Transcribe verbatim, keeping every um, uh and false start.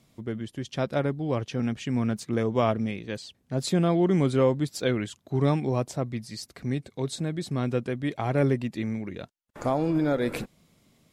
უბებისთვის ჩატარებულ არჩევნებში მონაწილეობა არ მიიღეს. ნაციონალური მოძრაობის წევრის გურამ ლაცაბიძის თქმით, ოცნების მანდატები არალეგიტიმურია. გამომდინარე იქით,